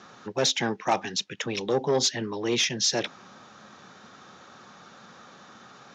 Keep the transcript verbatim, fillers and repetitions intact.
Western province between locals and Malaysian settlers.